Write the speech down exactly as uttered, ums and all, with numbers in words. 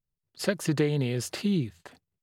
Sexydane's teeth.